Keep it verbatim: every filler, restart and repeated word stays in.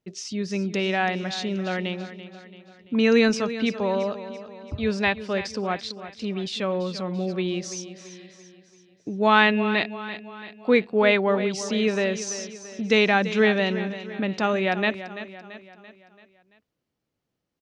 It's using data and machine learning. Millions of people use Netflix to watch T V shows or movies. One quick way where we see this data-driven mentality at Netflix